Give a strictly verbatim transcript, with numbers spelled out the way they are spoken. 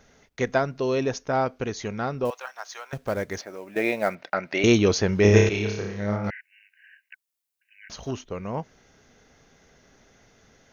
¿Qué tanto él está presionando a otras naciones para que se dobleguen an- ante ellos en vez de que ellos tengan más justo, ¿no?